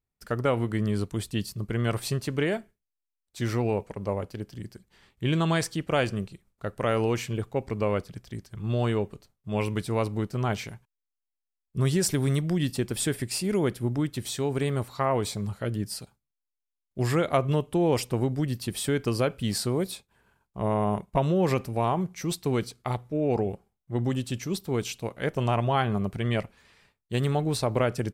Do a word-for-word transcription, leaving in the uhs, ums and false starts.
Когда выгоднее запустить? Например, в сентябре тяжело продавать ретриты. Или на майские праздники. Как правило, очень легко продавать ретриты. Мой опыт. Может быть, у вас будет иначе. Но если вы не будете это все фиксировать, вы будете все время в хаосе находиться. Уже одно то, что вы будете все это записывать, поможет вам чувствовать опору. Вы будете чувствовать, что это нормально. Например, я не могу собрать